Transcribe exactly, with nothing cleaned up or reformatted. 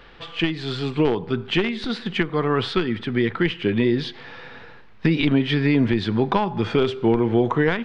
Jesus is Lord. The Jesus that you've got to receive to be a Christian is the image of the invisible God, the firstborn of all creation.